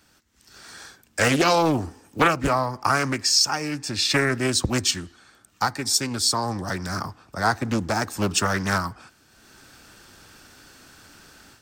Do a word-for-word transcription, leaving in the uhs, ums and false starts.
Hey, yo, what up, y'all? I am excited to share this with you. I could sing a song right now. Like, I could do backflips right now.